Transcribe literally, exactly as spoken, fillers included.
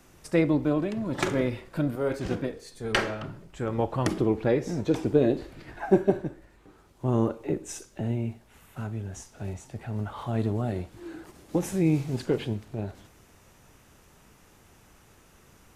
Stable building, which we converted a bit to, uh, to a more comfortable place. Yeah, just a bit. Well, it's a fabulous place to come and hide away. What's the inscription there?